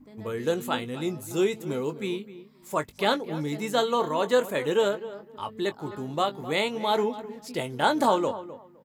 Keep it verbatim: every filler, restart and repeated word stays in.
Wimbledon फायनलींत जैत मेळोवपी फटक्यान उमेदी जाल्लो रॉजर फेडरर आपल्या कुटुंबाक वेंग मारूंक स्टँडांत धांवलो.